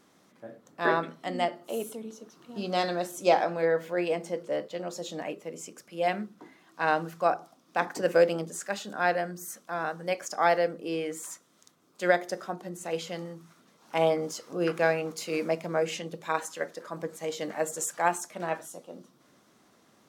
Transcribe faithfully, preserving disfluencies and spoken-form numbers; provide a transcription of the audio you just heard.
Okay. Um, and that eight thirty-six p.m. Unanimous, yeah, and we've re-entered the general session at eight thirty-six p.m. Um, we've got back to the voting and discussion items. Uh, the next item is director compensation, and we're going to make a motion to pass director compensation as discussed. Can I have a second?